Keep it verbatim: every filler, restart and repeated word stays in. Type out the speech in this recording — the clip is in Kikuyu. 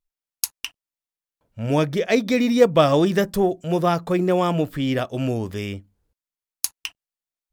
Mwangi aingĩririe mbaũ ithatũ mũthako-inĩ wa mũbira ũmũthĩ.